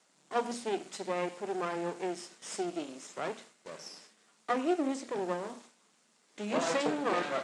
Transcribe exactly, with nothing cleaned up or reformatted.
Obviously, today, Putumayo is C Ds, right? Yes. Are you musical at all? Do you well, sing? Or?